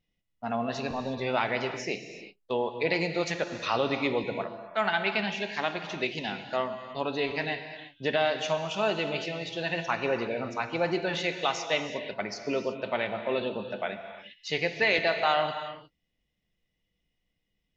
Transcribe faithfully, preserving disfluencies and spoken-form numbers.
মানে অনলাইন শিক্ষার মাধ্যমে যেভাবে আগায় যেতেছি, তো এটা কিন্তু হচ্ছে একটা ভালো দিকই বলতে পারো। কারণ আমি এখানে আসলে খারাপে কিছু দেখি না। কারণ ধরো যে এখানে যেটা সমস্যা হয় যে ম্যাক্সিমাম স্টুডেন্ট এখানে ফাঁকিবাজি করে। এখন ফাঁকিবাজি তো সে ক্লাস টাইম করতে পারে, স্কুলেও করতে পারে বা কলেজেও করতে পারে। সেক্ষেত্রে এটা তার